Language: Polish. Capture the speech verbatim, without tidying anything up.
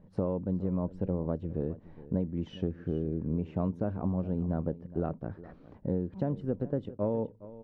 co będziemy obserwować w najbliższych miesiącach, a może i nawet latach. Chciałem Cię zapytać o